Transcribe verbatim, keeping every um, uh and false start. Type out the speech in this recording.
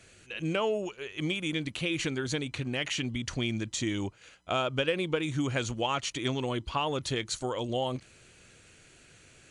no immediate indication there's any connection between the two, uh, but anybody who has watched Illinois politics for a long